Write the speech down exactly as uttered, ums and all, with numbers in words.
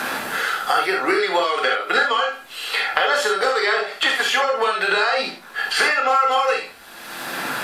I get really wild about it, but never mind. Hey, listen, I've got to go. Just a short one today. See you tomorrow morning.